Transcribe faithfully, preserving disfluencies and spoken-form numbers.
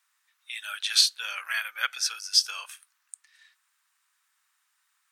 you know, just uh, random episodes and stuff.